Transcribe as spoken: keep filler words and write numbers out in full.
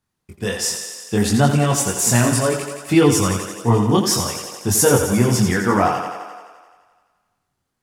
this. There's nothing else that sounds like, feels like, or looks like the set of wheels in your garage.